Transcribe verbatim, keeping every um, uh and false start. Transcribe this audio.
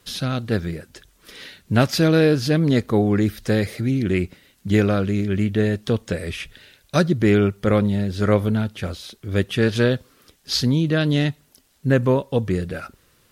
osmdesát devět. Na celé zeměkouli v té chvíli dělali lidé totéž, ať byl pro ně zrovna čas večeře, snídaně nebo oběda.